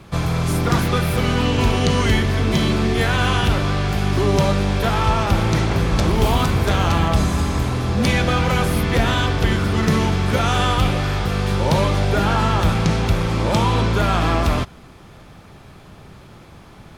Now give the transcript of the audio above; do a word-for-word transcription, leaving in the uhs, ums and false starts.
Страстно целует меня. Вот так, вот так. Небо в распятых руках. О да, о да.